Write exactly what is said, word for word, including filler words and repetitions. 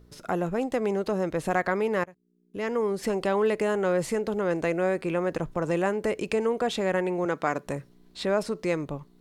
A los veinte minutos de empezar a caminar, le anuncian que aún le quedan novecientos noventa y nueve kilómetros por delante y que nunca llegará a ninguna parte. Lleva su tiempo.